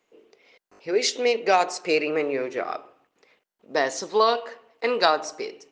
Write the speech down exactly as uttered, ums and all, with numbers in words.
He wished me Godspeed in my new job. Best of luck and Godspeed.